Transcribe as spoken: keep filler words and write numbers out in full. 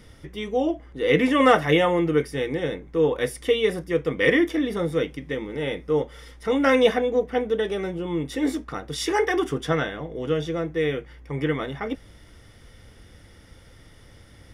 뛰고 이제 애리조나 다이아몬드백스에는 또 에스케이에서 뛰었던 메릴 켈리 선수가 있기 때문에 또 상당히 한국 팬들에게는 좀 친숙한, 또 시간대도 좋잖아요. 오전 시간대 경기를 많이 하기